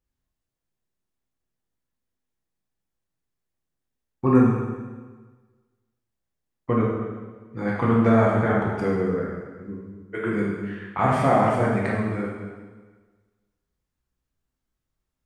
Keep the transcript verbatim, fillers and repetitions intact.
كونان. كونان. آه، كونان ده على فكرة أنا كنت آه، بجد- عارفة عارفة إن كان